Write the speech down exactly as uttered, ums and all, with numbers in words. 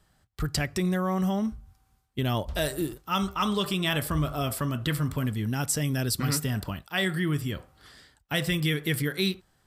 protecting their own home. You know, uh, I'm I'm looking at it from a, from a different point of view, not saying that is my mm-hmm. standpoint. I agree with you. I think if, if you're eight,